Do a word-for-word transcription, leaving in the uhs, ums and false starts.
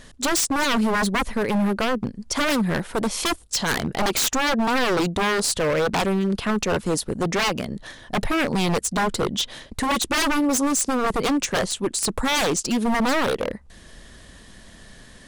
Just now he was with her in her garden, telling her for the fifth time an extraordinarily dull story about an encounter of his with the dragon, apparently in its dotage, to which Baldwin was listening with an interest which surprised even the narrator.